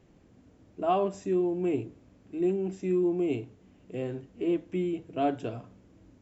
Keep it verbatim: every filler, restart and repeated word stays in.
Lau Siew Mei Ling Siew May and A P Rajah